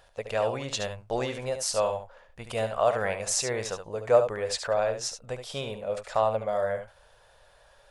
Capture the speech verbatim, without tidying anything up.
The Galwegian, believing it so, began uttering a series of lugubrious cries, the keen of Connemara.